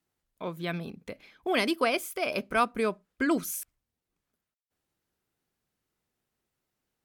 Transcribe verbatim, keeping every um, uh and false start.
ovviamente. Una di queste è proprio plus.